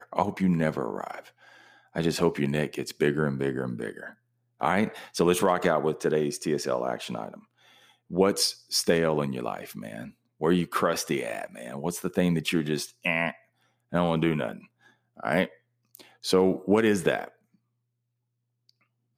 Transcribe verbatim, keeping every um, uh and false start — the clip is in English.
I hope you never arrive. I just hope your net gets bigger and bigger and bigger. All right. So let's rock out with today's T S L action item. What's stale in your life, man? Where are you crusty at, man? What's the thing that you're just, eh, I don't want to do nothing. All right. So what is that?